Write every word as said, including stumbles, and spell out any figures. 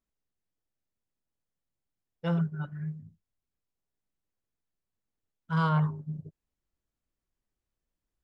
Aham. Ah.